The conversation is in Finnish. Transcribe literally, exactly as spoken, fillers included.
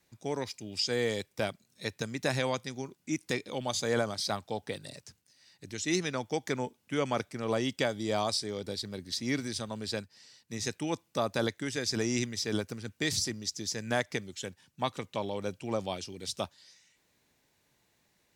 korostuu se, että, että mitä he ovat niin kuin itse omassa elämässään kokeneet. Että jos ihminen on kokenut työmarkkinoilla ikäviä asioita, esimerkiksi irtisanomisen, niin se tuottaa tälle kyseiselle ihmiselle tämmöisen pessimistisen näkemyksen makrotalouden tulevaisuudesta.